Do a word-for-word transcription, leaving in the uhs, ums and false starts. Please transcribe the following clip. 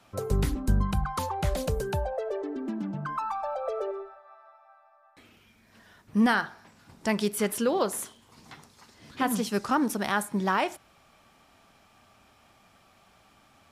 Na, dann geht's jetzt los. Herzlich willkommen zum ersten Live